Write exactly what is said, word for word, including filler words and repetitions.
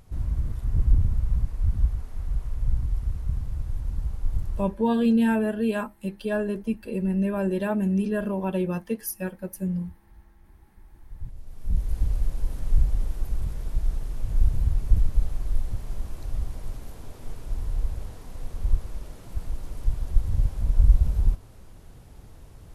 Papua Ginea Berria ekialdetik mendebaldera mendilerro garai batek zeharkatzen du.